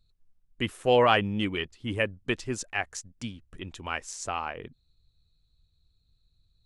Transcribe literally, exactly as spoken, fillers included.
Before I knew it, he had bit his axe deep into my side.